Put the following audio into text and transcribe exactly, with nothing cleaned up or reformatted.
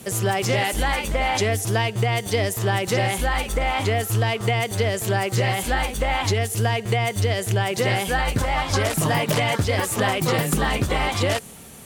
Just like that, like that, just like that, just like that, just like that, just like that, just like that, just like that, just like that, just like that, just like that, just like that, just like that, just